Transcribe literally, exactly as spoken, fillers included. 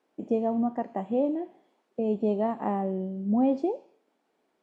llega uno a Cartagena, eh, llega al muelle